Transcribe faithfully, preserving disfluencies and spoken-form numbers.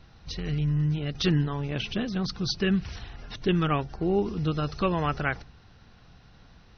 czyli nieczynną jeszcze. W związku z tym w tym roku dodatkową atrakcją